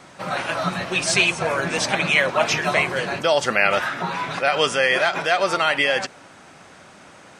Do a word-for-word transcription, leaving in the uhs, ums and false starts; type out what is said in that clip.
we see for this coming year? What's your favorite? The Ultra Mammoth. That was a that that was an idea.